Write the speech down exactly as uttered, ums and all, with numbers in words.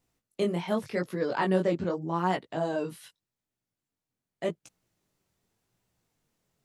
in the healthcare field, I know they put a lot of